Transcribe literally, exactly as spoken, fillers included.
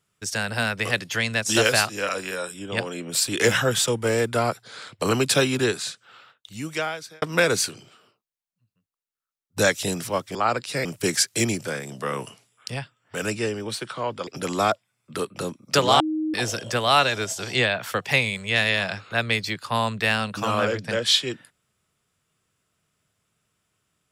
It's done, huh? They had to drain that stuff yes, out. Yeah, yeah. You don't yep. want to even see it. It hurts so bad, Doc. But let me tell you this. You guys have medicine that can fucking, lidocaine fix anything, bro. Yeah. Man, they gave me, what's it called? The, the lot, the, the, Dilaudid is, Dilaudid is, the, yeah, for pain. Yeah, yeah. That made you calm down, calm no, everything. That, that shit